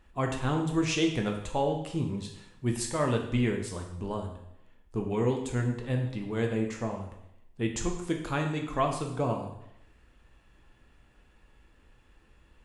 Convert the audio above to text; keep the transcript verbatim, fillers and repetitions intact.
Our towns were shaken of tall kings with scarlet beards like blood. The world turned empty where they trod. They took the kindly cross of God